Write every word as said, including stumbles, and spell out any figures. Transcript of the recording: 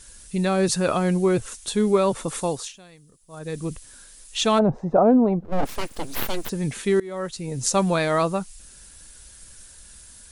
She knows her own worth too well for false shame, replied Edward. Shyness is only an effect of a sense of inferiority in some way or other.